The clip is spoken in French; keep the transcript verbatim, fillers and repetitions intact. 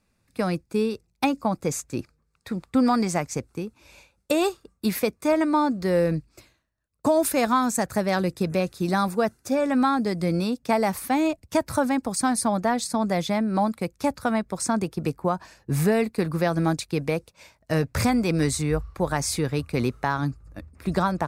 qui ont été incontestés. Tout, tout le monde les a acceptés. Et il fait tellement de conférences à travers le Québec, il envoie tellement de données qu'à la fin, quatre-vingts pour cent, un sondage Sondagem montre que quatre-vingts pour cent des Québécois veulent que le gouvernement du Québec euh, prenne des mesures pour assurer que l'épargne, une plus grande